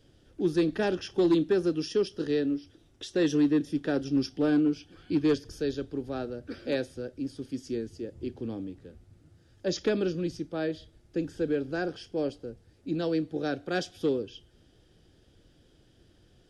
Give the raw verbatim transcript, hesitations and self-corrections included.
Os encargos com a limpeza dos seus terrenos que estejam identificados nos planos e desde que seja provada essa insuficiência económica. As câmaras municipais têm que saber dar resposta e não empurrar para as pessoas